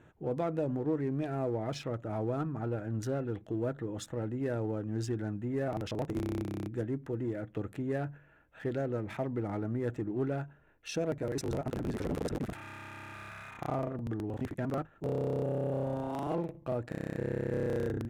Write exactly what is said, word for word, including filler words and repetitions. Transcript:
وبعد مرور مئة وعشرة أعوام على إنزال القوات الأسترالية ونيوزيلندية على شواطئ غاليبولي التركية خلال الحرب العالمية الأولى، شارك رئيس الوزراء في حرب الوطنية في كامبرا وألقى